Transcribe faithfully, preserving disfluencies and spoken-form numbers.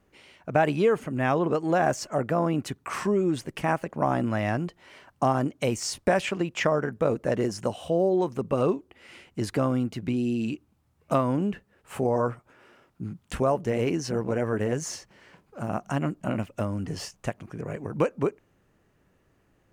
about a year from now, a little bit less, are going to cruise the Catholic Rhineland on a specially chartered boat. That is, the whole of the boat is going to be owned for twelve days or whatever it is. Uh, I don't I don't know if owned is technically the right word, but but